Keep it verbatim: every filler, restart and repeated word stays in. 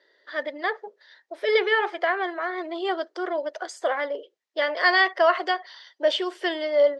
بالنفع، وفي اللي بيعرف يتعامل معاها إن هي بتضره وبتأثّر عليه، يعني أنا كواحدة باشوف ال